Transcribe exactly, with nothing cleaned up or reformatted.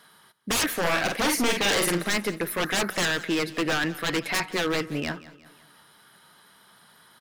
Therefore, a pacemaker is implanted before drug therapy is begun for the tachyarrhythmia.